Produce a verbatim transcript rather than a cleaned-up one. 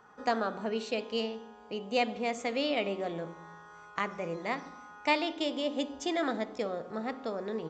ಉತ್ತಮ ಭವಿಷ್ಯಕ್ಕೆ ವಿದ್ಯಾಭ್ಯಾಸವೇ ಅಡಿಗಲ್ಲು. ಆದ್ದರಿಂದ ಕಲಿಕೆಗೆ ಹೆಚ್ಚಿನ ಮಹತ್ವ ಮಹತ್ವವನ್ನು ನೀಡಿ.